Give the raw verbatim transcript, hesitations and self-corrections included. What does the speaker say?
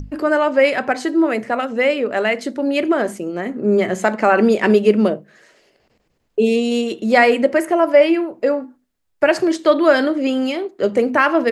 E quando ela veio, a partir do momento que ela veio, ela é tipo minha irmã, assim, né? Minha- sabe aquela ami- amiga irmã? E, e aí, depois que ela veio, eu praticamente todo ano vinha, eu tentava ver